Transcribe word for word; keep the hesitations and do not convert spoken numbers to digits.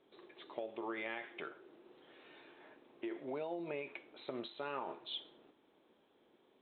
It's called the reactor. It will make some sounds.